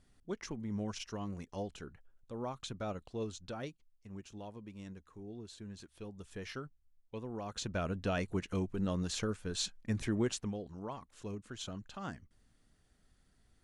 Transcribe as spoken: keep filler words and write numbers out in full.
Which will be more strongly altered? The rocks about a closed dike, in which lava began to cool as soon as it filled the fissure, or the rocks about a dike which opened on the surface and through which the molten rock flowed for some time?